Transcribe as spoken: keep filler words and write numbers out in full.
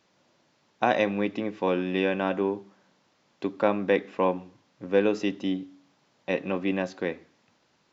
I am waiting for Leonardo to come back from Velocity at Novena Square